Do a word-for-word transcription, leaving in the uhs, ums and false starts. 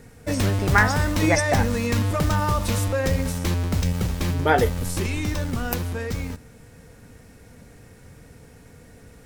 Sin más y ya está. Vale.